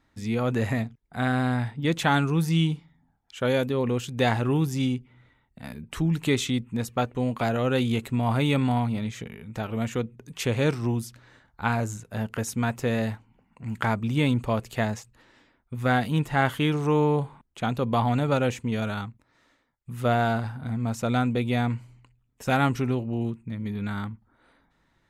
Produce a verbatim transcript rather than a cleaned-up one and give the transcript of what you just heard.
زیاده. یه چند روزی شاید اولوش ده روزی طول کشید نسبت به اون قرار یک ماهه ما، یعنی تقریبا شد چهر روز از قسمت قبلی این پادکست و این تأخیر رو چند تا بهانه براش میارم و مثلا بگم سرم شلوغ بود، نمیدونم